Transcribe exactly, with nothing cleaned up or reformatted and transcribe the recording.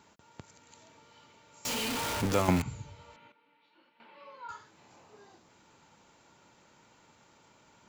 дам